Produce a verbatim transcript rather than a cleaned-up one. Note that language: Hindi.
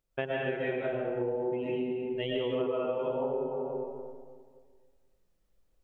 मैंने देखा वो भी नहीं होगा तो